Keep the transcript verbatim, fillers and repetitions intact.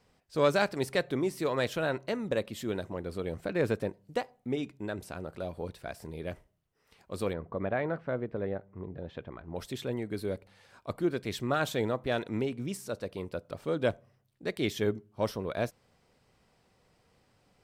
Szóval az Artemis kettő misszió, amely során emberek is ülnek majd az Orion fedélzetén, de még nem szállnak le a hold felszínére. Az Orion kameráinak felvételei minden esetre már most is lenyűgözőek. A küldetés második napján még visszatekintett a Földre, de később hasonló ezt